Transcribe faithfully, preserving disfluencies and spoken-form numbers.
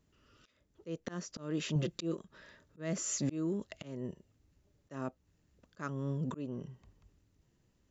Data Storage Institute, West View and Da Kang Green.